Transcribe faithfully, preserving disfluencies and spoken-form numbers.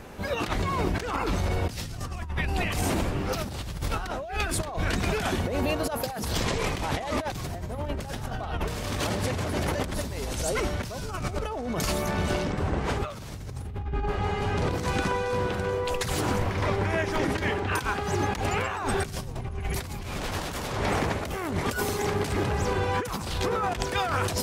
Ah, oi pessoal! Bem-vindos à festa! A regra é não entrar de sapato. A não ser que você esteja sem meias. Aí, vamos lá comprar uma.